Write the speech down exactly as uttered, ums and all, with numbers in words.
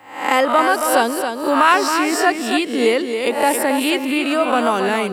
एल्बमक संग कुमार शीर्षक गीत लेल एकटा संगीत वीडियो बनौलनि।